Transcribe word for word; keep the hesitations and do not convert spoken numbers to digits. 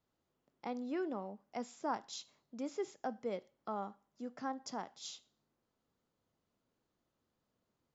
And you know, as such, this is a bit a you can't touch.